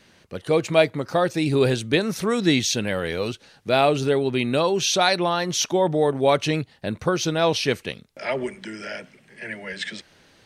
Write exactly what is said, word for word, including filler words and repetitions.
But Coach Mike McCarthy, who has been through these scenarios, vows there will be no sideline scoreboard watching and personnel shifting. I wouldn't do that anyways. Cause...